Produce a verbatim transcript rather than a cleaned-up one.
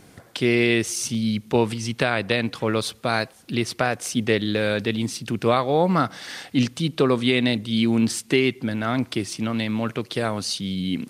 che si può visitare dentro lo spaz- gli spazi del, dell'Istituto a Roma. Il titolo viene di un statement, anche se non è molto chiaro, si